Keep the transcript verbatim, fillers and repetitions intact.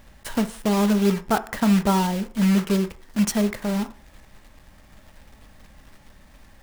Her father would but come by in the gig and take her up.